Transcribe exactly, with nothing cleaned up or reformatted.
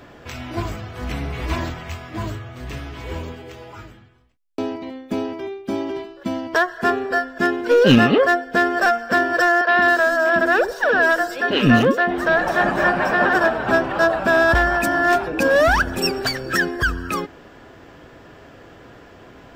Mm-hmm. Mm-hmm.